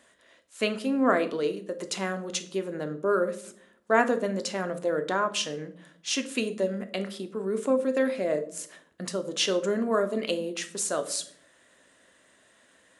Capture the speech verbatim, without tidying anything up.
Thinking rightly that the town which had given them birth, rather than the town of their adoption, should feed them and keep a roof over their heads until the children were of an age for self-support.